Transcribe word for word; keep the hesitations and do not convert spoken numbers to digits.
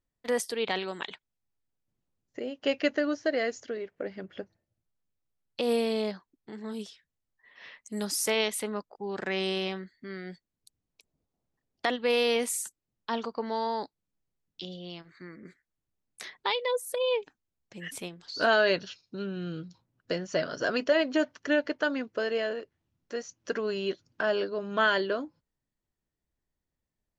destruir algo malo. ¿Sí? ¿Qué, qué te gustaría destruir, por ejemplo? Eh, uy, no sé, se me ocurre mm, tal vez algo como, eh, mm, ay, no sé, pensemos. A ver, mm, pensemos. A mí también, yo creo que también podría de- destruir algo malo.